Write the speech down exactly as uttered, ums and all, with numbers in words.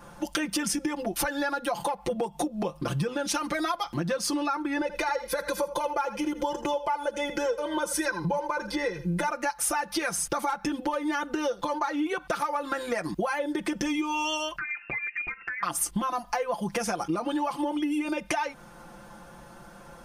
bu xëy Chelsea démb fañ leen a jox kopp ba coupe ba ndax jël leen championnat ba ma jël sunu lamb yéen a kaay fekk fa combat Gris Bordeaux Balla Gaye deux Eumeu Sène Bombardier Garga Sa Thiès Tapha Tine Boy Niang deux combat yi yëpp taxawal nañ leen waaye ndekete yoo maanaam ay waxu kese la la mu ñu wax moom lii yéen a kaay